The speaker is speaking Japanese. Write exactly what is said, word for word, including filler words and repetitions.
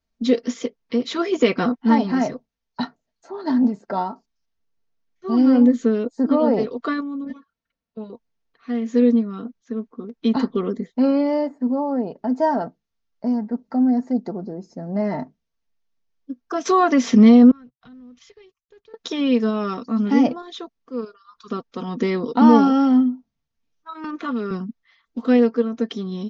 じゅ、せ、え、消費税がはいはい。ないんですよ。あ、そうなんですか？えそうなんでー、す。なので、すごい。お買い物を、はい、するには、すごくいいとあ、ころです。えー、すごい。あ、じゃあ、えー物価も安いってことですよね。がそうですね。まあ、あの、私が行った時が、あの、はい。リーマンショックの後だったので、もう、ああ、一番多分、お買い得の時に